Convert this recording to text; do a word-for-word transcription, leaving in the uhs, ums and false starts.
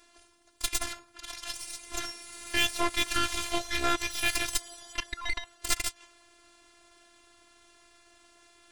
Talking Church is what we have in chicken.